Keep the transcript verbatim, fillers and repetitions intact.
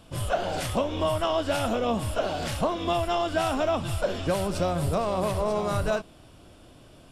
本物じゃふろ本物じゃふろよさのまだ